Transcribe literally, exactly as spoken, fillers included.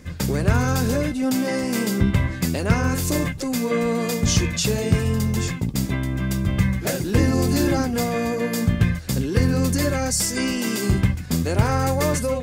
When I heard your name and I thought the world should change, but little did I know and little did I see that I was the